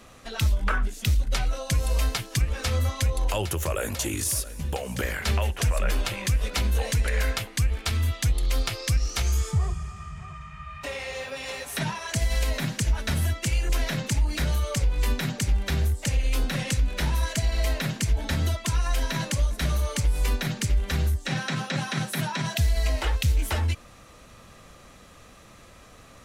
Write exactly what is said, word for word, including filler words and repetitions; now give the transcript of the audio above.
Alto-falantes Bomber. Alto-falantes Bomber.